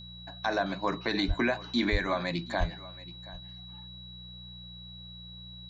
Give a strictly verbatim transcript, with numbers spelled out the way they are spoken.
a la mejor película iberoamericana.